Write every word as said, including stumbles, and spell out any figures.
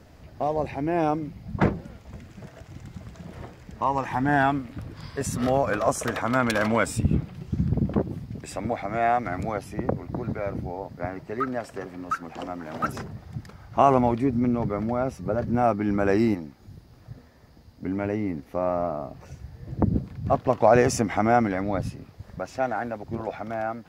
هذا الحمام هذا الحمام اسمه الاصلي الحمام العمواسي، بسموه حمام عمواسي والكل بيعرفه، يعني قليل الناس تعرف انه اسمه الحمام العمواسي. هذا موجود منه بعمواس بلدنا بالملايين بالملايين، ف اطلقوا عليه اسم حمام العمواسي، بس هنا عندنا بيقولوا له حمام